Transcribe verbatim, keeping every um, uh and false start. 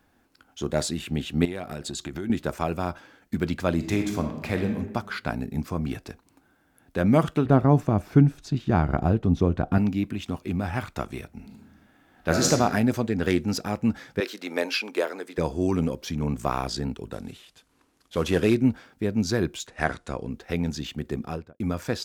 so dass ich mich mehr, als es gewöhnlich der Fall war, über die Qualität von Kellen und Backsteinen informierte. Der Mörtel darauf war fünfzig Jahre alt und sollte angeblich noch immer härter werden. Das ist aber eine von den Redensarten, welche die Menschen gerne wiederholen, ob sie nun wahr sind oder nicht. Solche Reden werden selbst härter und hängen sich mit dem Alter immer fester.